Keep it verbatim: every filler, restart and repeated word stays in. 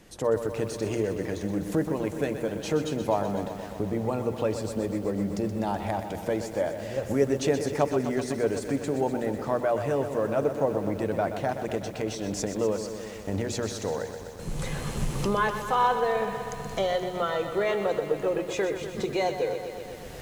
Story for kids to hear, because you would frequently think that a church environment would be one of the places maybe where you did not have to face that. Yes. We had the chance a couple of years ago to speak to a woman named Carmel Hill for another program we did about Catholic education in Saint Louis, and here's her story. My father and my grandmother would go to church together,